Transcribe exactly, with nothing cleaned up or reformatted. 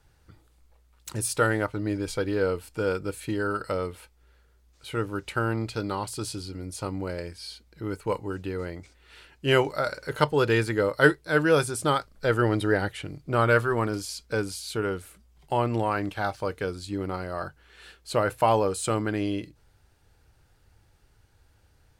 it's stirring up in me this idea of the, the fear of sort of return to Gnosticism in some ways with what we're doing. You know, a, a couple of days ago, I, I realized it's not everyone's reaction. Not everyone is as sort of online Catholic as you and I are. So I follow so many